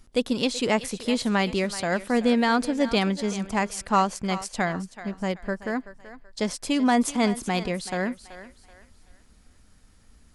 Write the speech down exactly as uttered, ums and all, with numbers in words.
They can issue execution, my dear sir, for the amount of the damages and tax costs next term, replied Perker. Just two months hence, my dear sir.